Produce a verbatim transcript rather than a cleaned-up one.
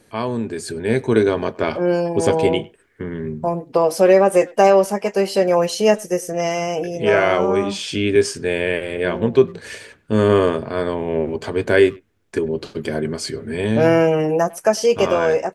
合うんですよね。これがまうた、お酒ーん。に。うん。本当、それは絶対お酒と一緒に美味しいやつですね。いいいやー、美味なしいですね。いぁ。や、本当、うん。うん、あのー食べたいって思った時ありますよね。うん、懐かしいけど、はい。